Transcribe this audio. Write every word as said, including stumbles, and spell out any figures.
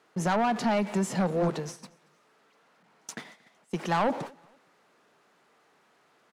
Sauerteig des Herodes. Sie glaubt,